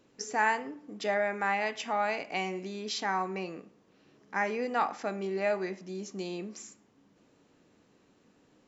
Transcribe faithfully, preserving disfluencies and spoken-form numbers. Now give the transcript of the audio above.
Sun Jeremiah Choy and Lee Shao Meng are you not familiar with these names